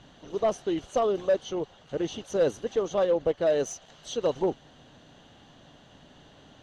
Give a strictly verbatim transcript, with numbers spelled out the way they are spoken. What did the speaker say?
dwunastej w całym meczu. Rysice zwyciężają B K S trzy do dwóch.